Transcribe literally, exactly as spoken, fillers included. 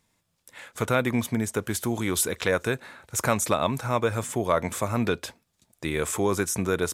Verteidigungsminister Pistorius erklärte, das Kanzleramt habe hervorragend verhandelt. Der Vorsitzende des